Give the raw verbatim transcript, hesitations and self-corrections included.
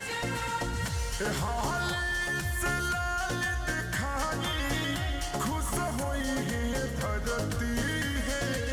खुश होई है धरती